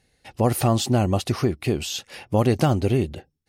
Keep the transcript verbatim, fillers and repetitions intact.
Var fanns närmaste sjukhus? Var det Danderyd?